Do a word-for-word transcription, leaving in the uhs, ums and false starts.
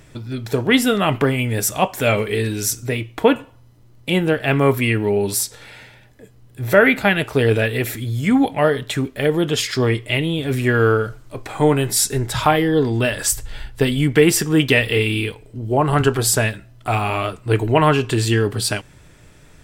The, the reason I'm bringing this up, though, is they put in their M O V rules very kind of clear that if you are to ever destroy any of your opponent's entire list, that you basically get a one hundred percent, uh, like one hundred to zero percent.